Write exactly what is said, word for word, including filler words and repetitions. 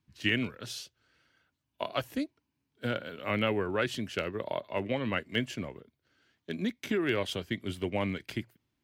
generous. I think, uh, I know we're a racing show, but I, I want to make mention of it. And Nick Kyrgios, I think, was the one that kicked